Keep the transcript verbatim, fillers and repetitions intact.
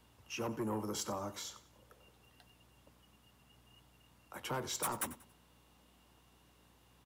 jumping over the stocks. I tried to stop him.